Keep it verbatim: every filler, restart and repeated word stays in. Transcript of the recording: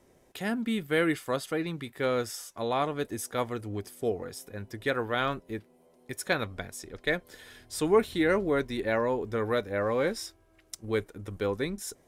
can be very frustrating because a lot of it is covered with forest, and to get around it, it's kind of messy. Okay, so we're here where the arrow, the red arrow is, with the buildings,